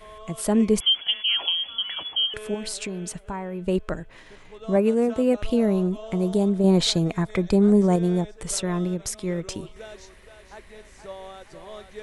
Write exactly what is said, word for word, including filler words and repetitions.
At some distance, four streams of fiery vapor, regularly appearing and again vanishing after dimly lighting up the surrounding obscurity.